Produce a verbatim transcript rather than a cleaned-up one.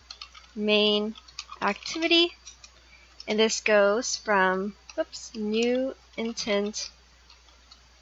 main activity, and this goes from oops, new intent